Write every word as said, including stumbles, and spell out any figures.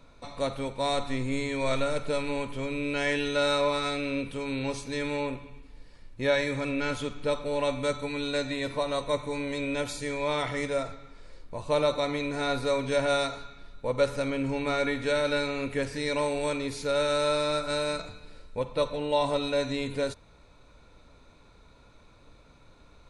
حق تقاته ولا تموتن إلا وأنتم مسلمون. يا أيها الناس اتقوا ربكم الذي خلقكم من نفس واحدة وخلق منها زوجها وبث منهما رجالا كثيرا ونساء واتقوا الله الذي تسألون